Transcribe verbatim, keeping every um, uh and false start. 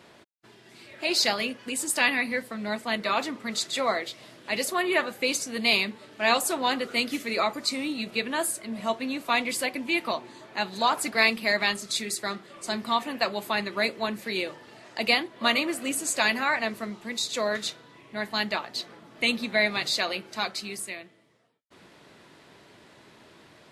Hey Shelly, Lisa Steinhardt here from Northland Dodge in Prince George. I just wanted you to have a face to the name, but I also wanted to thank you for the opportunity you've given us in helping you find your second vehicle. I have lots of Grand Caravans to choose from, so I'm confident that we'll find the right one for you. Again, my name is Lisa Steinhardt and I'm from Prince George, Northland Dodge. Thank you very much, Shelly. Talk to you soon.